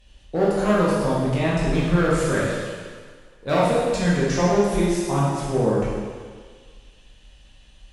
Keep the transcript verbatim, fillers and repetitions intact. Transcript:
Old Cardlestone began to whimper afread. Elphin turned a troubled face on his ward.